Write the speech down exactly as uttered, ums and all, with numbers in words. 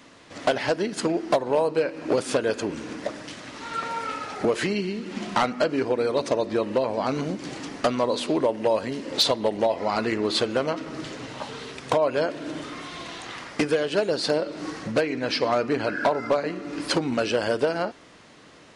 الحديث الرابع والثلاثون وفيه عن أبي هريرة رضي الله عنه أن رسول الله صلى الله عليه وسلم قال: إذا جلس بين شعابها الأربع ثم جهدها